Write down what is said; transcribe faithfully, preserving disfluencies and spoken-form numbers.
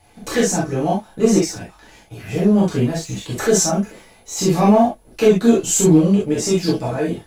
très simplement les extraire. Et je vais vous montrer une astuce qui est très simple. C'est vraiment quelques secondes, mais c'est toujours pareil.